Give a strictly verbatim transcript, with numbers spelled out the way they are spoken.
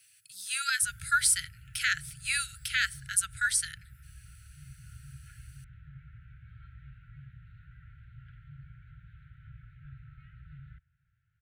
You as a person, Keth. You, Keth, as a person.